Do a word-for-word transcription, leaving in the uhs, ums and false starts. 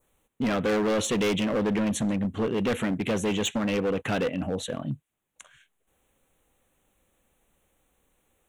you know, they're a real estate agent or they're doing something completely different because they just weren't able to cut it in wholesaling.